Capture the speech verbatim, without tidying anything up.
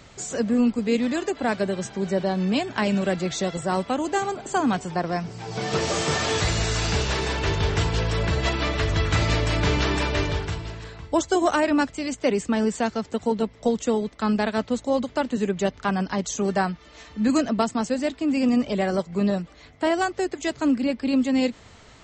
Бүгүнкү берүүлөрдү Прагадагы студиядан мен Айнура Жекше кызы алып баруудамын. Саламатсыздарбы? Оштогу айрым активисттер Исмаил Исаковду колдоп кол чогулткандарга тоскоолдуктар түзүлүп жатканын айтышууда. Бүгүн басма сөз эркиндигинин эл аралык күнү. Таиландда өтүп жаткан Грек Рим жана